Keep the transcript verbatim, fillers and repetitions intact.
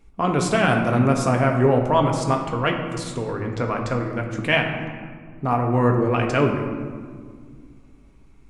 Understand that unless I have your promise not to write the story until I tell you that you can, not a word will I tell you.